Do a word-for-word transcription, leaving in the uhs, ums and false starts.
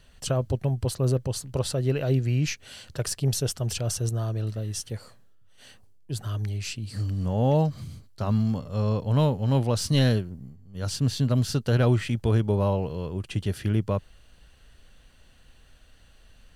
třeba potom posléze prosadili i výš, tak s kým ses tam třeba seznámil tady z těch známějších? No, tam uh, ono, ono vlastně, já si myslím, tam se tehda už i pohyboval uh, určitě Filipa.